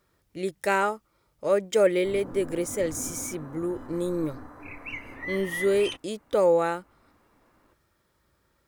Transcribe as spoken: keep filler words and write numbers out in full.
Lika ojo lele degree celsius blu ninho. Nzoe itoa